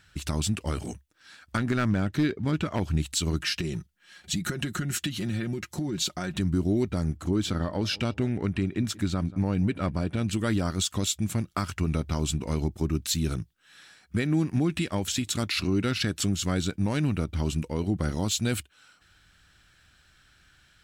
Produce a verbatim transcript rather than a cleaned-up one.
tausend Euro. Angela Merkel wollte auch nicht zurückstehen. Sie könnte künftig in Helmut Kohls altem Büro dank größerer Ausstattung und den insgesamt neun Mitarbeitern sogar Jahreskosten von achthunderttausend Euro produzieren. Wenn nun Multi-Aufsichtsrat Schröder schätzungsweise neunhunderttausend Euro bei Rosneft